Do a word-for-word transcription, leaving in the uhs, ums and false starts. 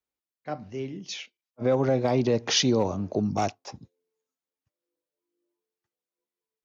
Cap d'ells va veure gaire acció en combat.